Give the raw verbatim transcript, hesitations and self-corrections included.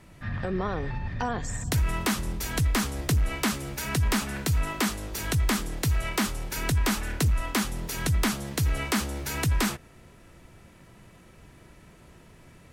Among Us.